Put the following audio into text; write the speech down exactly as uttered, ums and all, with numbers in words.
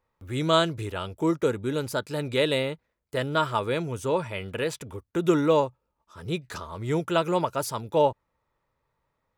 विमान भिरांकूळ टर्ब्युलंसांतल्यान गेलें तेन्ना हांवें म्हजो हॅंड रॅस्ट घट्ट धरलो आनी घाम येवंक लागलो म्हाका सामको.